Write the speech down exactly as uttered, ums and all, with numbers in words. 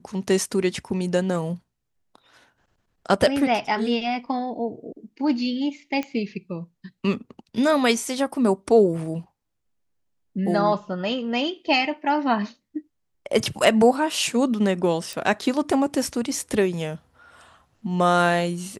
com textura de comida, não. Até Pois é, a porque. minha é com o o pudim específico. Hum, Não, mas você já comeu polvo? Ou. Nossa, nem, nem quero provar. É tipo, é borrachudo o negócio. Aquilo tem uma textura estranha. Mas